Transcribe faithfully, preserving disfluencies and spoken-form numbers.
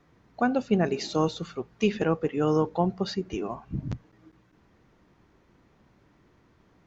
cuando finalizó su fructífero período compositivo.